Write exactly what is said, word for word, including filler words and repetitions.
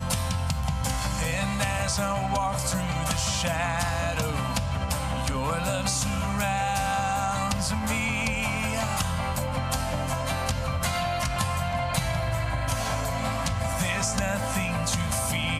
And as I walk through the shadow, your love surrounds me. There's nothing to fear.